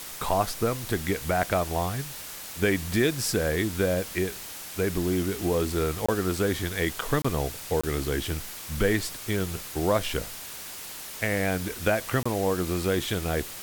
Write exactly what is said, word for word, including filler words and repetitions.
cost them to get back online. They did say that it, they believe it was an organization, a criminal organization based in Russia. And that criminal organization, I